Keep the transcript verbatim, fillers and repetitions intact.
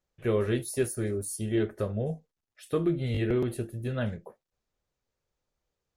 приложить все свои усилия к тому, чтобы генерировать эту динамику.